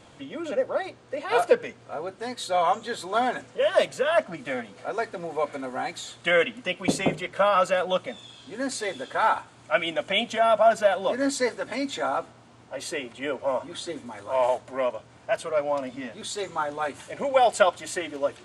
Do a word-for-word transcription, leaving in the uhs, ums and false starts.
Be using it, right? They have uh, to be. I would think so. I'm just learning. Yeah, exactly, Dirty. I'd like to move up in the ranks. Dirty, you think we saved your car? How's that looking? You didn't save the car. I mean, the paint job? How's that look? You didn't save the paint job. I saved you, huh? You saved my life. Oh, brother. That's what I want to hear. You saved my life. And who else helped you save your life?